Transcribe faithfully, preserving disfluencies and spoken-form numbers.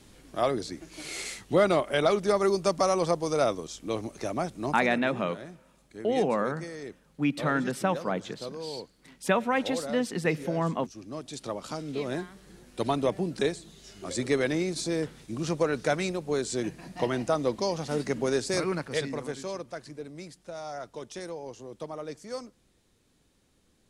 Claro que sí. Bueno, eh, la última pregunta para los apoderados. Los, que además, no, I got no hope. Eh. Bien, or que, we turn to self-righteousness. Self-righteousness is a form of... sus noches trabajando, eh, tomando apuntes. Así que venís, eh, incluso por el camino, pues eh, comentando cosas, a ver qué puede ser. El profesor, taxidermista, cochero, os toma la lección.